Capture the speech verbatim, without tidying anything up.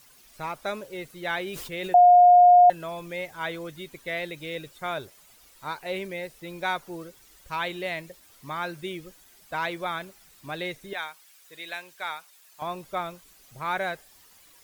सातम एशियाइ खेल दू हजार नओमे आयोजित कयल गेल छल आ एहिमे Singapore, Thailand, Maldives, Taiwan, Malaysia, Sri Lanka, Hong Kong, Bharat,